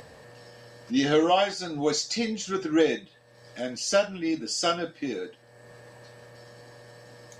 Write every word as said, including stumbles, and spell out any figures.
The horizon was tinged with red, and suddenly the sun appeared.